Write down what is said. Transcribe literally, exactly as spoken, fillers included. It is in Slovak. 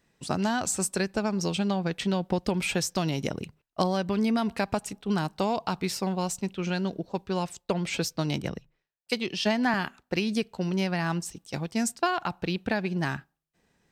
Zuzana, sa stretávam so ženou väčšinou potom šesť nedeli. Lebo nemám kapacitu na to, aby som vlastne tú ženu uchopila v tom šesť nedeli. Keď žena príde ku mne v rámci tehotenstva a prípravy na